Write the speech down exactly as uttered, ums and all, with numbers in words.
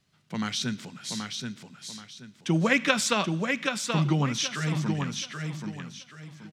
from our sinfulness, from our sinfulness, from our sinfulness, to wake us up, to wake us up, from going astray, from going astray from Him.